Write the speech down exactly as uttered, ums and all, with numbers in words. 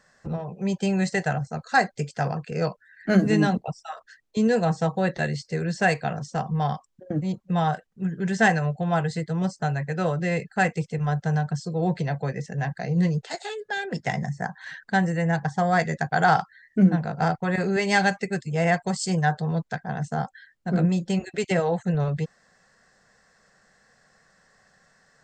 あの、ミーティングしてたらさ、帰ってきたわけよ。で、うんうんなんかさ、犬がさ、吠えたりしてうるさいからさ、まあ、うんいまあ、ううるさいのも困るしと思ってたんだけど、で、帰ってきてまたなんかすごい大きな声でさ、なんか犬にただいまみたいなさ、感じでなんか騒いでたから、うんなんか、あ、これ上に上がってくるとややこしいなと思ったからさ、なんかうん。ミーティングビデオオフの